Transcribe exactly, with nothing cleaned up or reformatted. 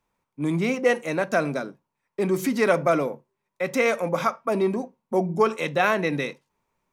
no njeyɗen e natal ngal e ndu fijira balo e te ombo haɓɓani ndu ɓoggol e daande nde.